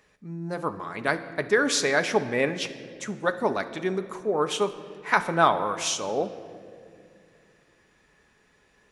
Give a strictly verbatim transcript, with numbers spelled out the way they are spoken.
Never mind, I, I dare say I shall manage to recollect it in the course of half an hour or so.